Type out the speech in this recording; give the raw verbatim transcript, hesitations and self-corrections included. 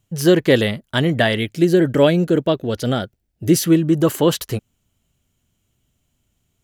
जर केलें आनी डायरेक्टली जर ड्रॉइंग करपाक वचनात, this will be the first thing